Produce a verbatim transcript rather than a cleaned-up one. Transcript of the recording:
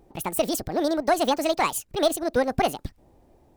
prestado serviço por no mínimo dois eventos eleitorais, primeiro e segundo turno, por exemplo.